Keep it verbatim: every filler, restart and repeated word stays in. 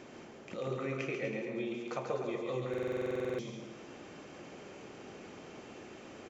Earl Grey cake, and then we coupled with Earl Grey.